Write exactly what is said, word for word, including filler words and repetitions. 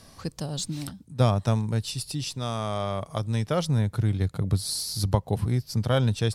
двухэтажные. Да, там частично одноэтажные крылья как бы с боков, и центральная часть